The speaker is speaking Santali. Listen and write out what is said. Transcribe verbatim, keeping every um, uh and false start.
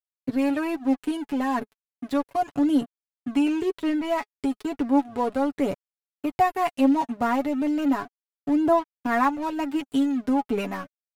ᱨᱮᱞᱣᱮ ᱵᱩᱠᱤᱝ ᱠᱞᱟᱨᱠ ᱡᱚᱠᱷᱚᱱ ᱩᱱᱤ ᱫᱤᱞᱞᱤ ᱴᱨᱮᱱ ᱨᱮᱭᱟᱜ ᱴᱤᱠᱤᱴ ᱵᱩᱠ ᱵᱚᱫᱚᱞᱛᱮ ᱮᱴᱟᱜᱟᱜ ᱮᱢᱚᱜ ᱵᱟᱭ ᱨᱮᱵᱮᱱ ᱞᱮᱱᱟ ᱩᱱᱫᱚ ᱦᱟᱲᱟᱢ ᱦᱚᱲ ᱞᱟᱹᱜᱤᱫ ᱤᱧ ᱫᱩᱠ ᱞᱮᱱᱟ ᱾